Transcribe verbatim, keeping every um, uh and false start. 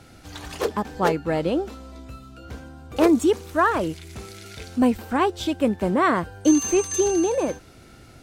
Apply breading. And deep fry. May fried chicken ka na in fifteen minutes.